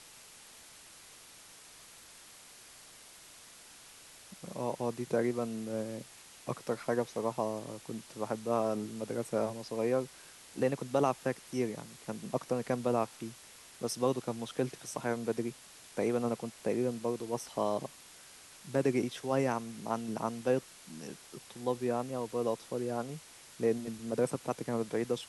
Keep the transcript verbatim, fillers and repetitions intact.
اه اه دي تقريبا آه، اكتر حاجة بصراحة كنت بحبها المدرسة وانا صغير، لان كنت بلعب فيها كتير يعني، كان اكتر مكان بلعب فيه. بس برضه كان مشكلتي في الصحيان بدري. تقريبا انا كنت تقريبا برضه بصحى بدري شوية عن عن عن باقي الطلاب يعني، او باقي الاطفال يعني، لان المدرسة بتاعتي كانت بعيدة